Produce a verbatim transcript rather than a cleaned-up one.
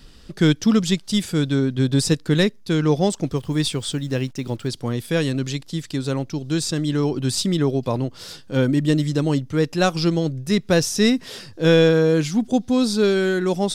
Que tout l'objectif de, de, de cette collecte, Laurence, qu'on peut retrouver sur solidarité grand ouest point f r, il y a un objectif qui est aux alentours de, cinq mille euros, de six mille euros, pardon, euh, mais bien évidemment, il peut être largement dépassé. Euh, je vous propose, euh, Laurence,